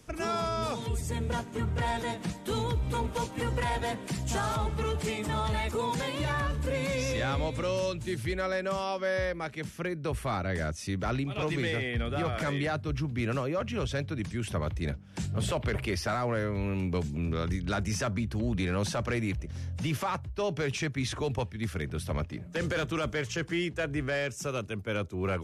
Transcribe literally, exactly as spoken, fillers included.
No! Mi sembra più breve, tutto un po' più breve. Ciao Brutinone come gli altri. Siamo pronti fino alle nove. Ma che freddo fa, ragazzi, all'improvviso. Ma no, di meno, dai. Io ho cambiato giubbino. No, io oggi lo sento di più stamattina. Non so perché, sarà un, un, la disabitudine, non saprei dirti. Di fatto percepisco un po' più di freddo stamattina. Temperatura percepita diversa da temperatura